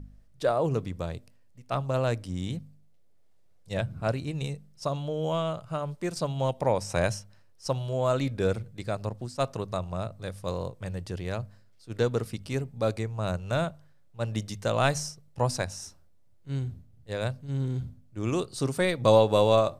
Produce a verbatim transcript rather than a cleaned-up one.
jauh lebih baik. Ditambah lagi ya, hari ini semua hampir semua proses, semua leader di kantor pusat terutama level manajerial sudah berpikir bagaimana mendigitalize proses. Hmm. Ya kan? Hmm. Dulu survei bawa-bawa